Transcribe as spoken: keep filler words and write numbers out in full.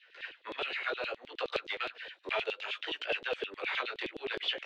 مرحلة متقدمة بعد تحقيق أهداف المرحلة الأولى بشكل